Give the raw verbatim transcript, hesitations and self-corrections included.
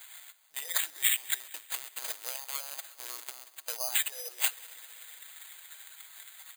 The exhibition featured paintings of Rembrandt, Rubens, Velázquez,